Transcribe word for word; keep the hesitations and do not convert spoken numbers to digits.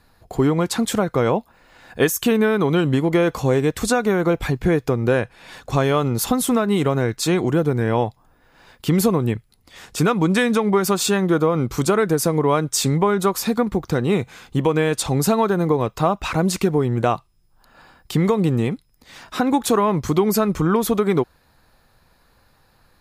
고용을 창출할까요? 에스케이는 오늘 미국의 거액의 투자 계획을 발표했던데 과연 선순환이 일어날지 우려되네요. 김선호님, 지난 문재인 정부에서 시행되던 부자를 대상으로 한 징벌적 세금 폭탄이 이번에 정상화되는 것 같아 바람직해 보입니다. 김건기님, 한국처럼 부동산 불로소득이 높